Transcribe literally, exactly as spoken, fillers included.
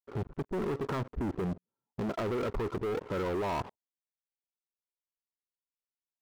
consistent with the Constitution and other applicable federal law.